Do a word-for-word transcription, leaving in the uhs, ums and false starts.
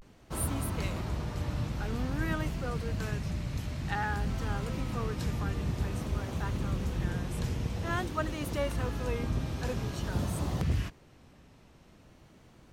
Seascape. I'm really thrilled with it, and uh, looking forward to finding a place for it back home in Paris. And one of these days, hopefully, at a beach house.